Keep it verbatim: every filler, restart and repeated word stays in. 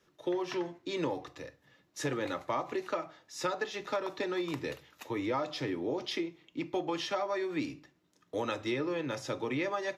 kožu i nokte. Crvena paprika sadrži karotenoide koji jačaju oči i poboljšavaju vid. Ona djeluje na sagorijevanje